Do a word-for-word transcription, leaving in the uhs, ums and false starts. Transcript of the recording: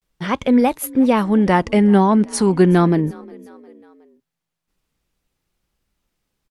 hat im letzten Jahrhundert enorm zugenommen.